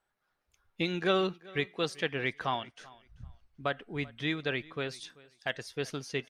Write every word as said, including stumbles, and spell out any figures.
Ingle requested a recount, but withdrew the request at a special sitting.